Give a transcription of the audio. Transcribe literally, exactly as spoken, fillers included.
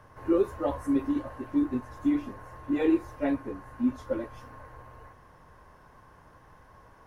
Close proximity of the two institutions clearly strengthens each collection.